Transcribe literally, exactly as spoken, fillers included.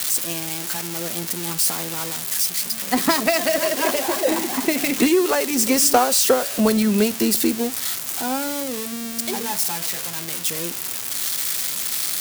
And Carmelo Anthony, I'm sorry, but I like Do you ladies get starstruck when you meet these people? Um, I got starstruck when I met Drake.